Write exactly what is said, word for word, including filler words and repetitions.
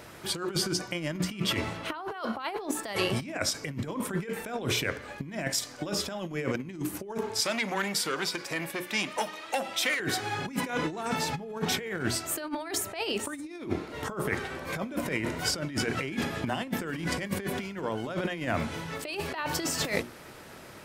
services and teaching. How about Bible study? Yes, and don't forget fellowship. Next, let's tell them we have a new fourth Sunday morning service at ten fifteen. Oh, oh, chairs! We've got lots more chairs. So more space. For you. Perfect. Come to Faith Sundays at eight, nine thirty, ten fifteen, or eleven a m Faith Baptist Church.